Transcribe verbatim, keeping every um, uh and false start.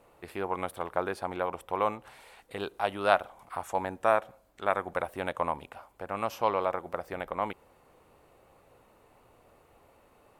dirigido por nuestra alcaldesa Milagros Tolón, el ayudar a fomentar la recuperación económica, pero no solo la recuperación económica.